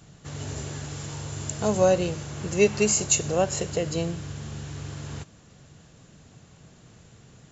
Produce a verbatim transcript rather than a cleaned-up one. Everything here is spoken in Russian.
аварии две тысячи двадцать один